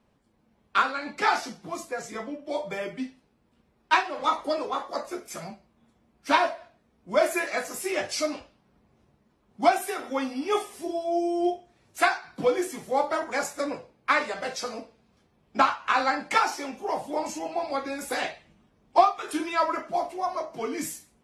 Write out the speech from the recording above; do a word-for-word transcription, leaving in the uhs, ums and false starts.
Alan Cash posters yabubo baby. I know what corner what what it try. We say as a see a chum. We say when you fool, tap police for arrest them. I bet you. Now Alan Cash and Crawford so more than say. Open to me, I report to my police.